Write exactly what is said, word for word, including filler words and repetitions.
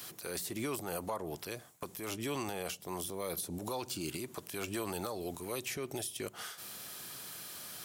серьезные обороты, подтвержденные, что называется, бухгалтерией, подтвержденные налоговой отчетностью.